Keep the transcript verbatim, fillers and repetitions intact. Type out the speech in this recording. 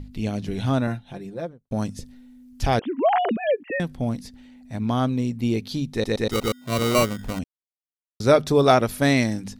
DeAndre Hunter had eleven points. Ty ten points. And Mamdi Diakite had eleven points. It was up to a lot of fans